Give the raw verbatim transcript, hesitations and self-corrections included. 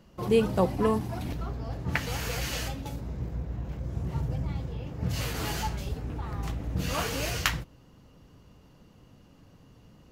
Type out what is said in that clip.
liên tục luôn.